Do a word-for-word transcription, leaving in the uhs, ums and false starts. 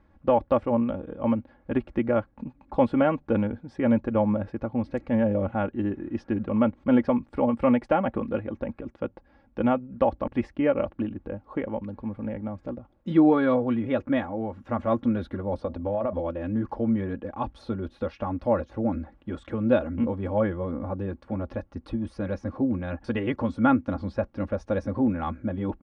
data från ja, men, riktiga konsumenter. Nu ser ni inte de citationstecken jag gör här i, i studion, men, men liksom från, från externa kunder helt enkelt. För att den här datan riskerar att bli lite skev om den kommer från egna anställda. Jo, jag håller ju helt med. Och framförallt om det skulle vara så att det bara var det. Nu kommer ju det absolut största antalet från just kunder. Mm. Och vi har ju, hade tvåhundratrettio tusen recensioner. Så det är ju konsumenterna som sätter de flesta recensionerna. Men vi